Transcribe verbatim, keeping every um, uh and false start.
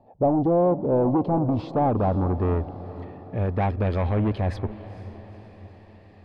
و اونجا یکم بیشتر در مورد دغدغه‌های کسب